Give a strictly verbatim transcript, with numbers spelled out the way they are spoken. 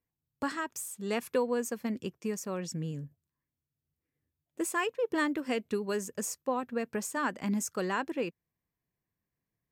perhaps leftovers of an ichthyosaur's meal. The site we planned to head to was a spot where Prasad and his collaborators